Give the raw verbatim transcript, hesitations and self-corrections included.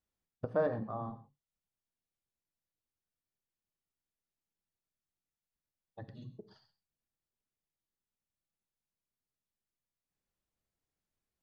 انت فاهم؟ اه. اكيد.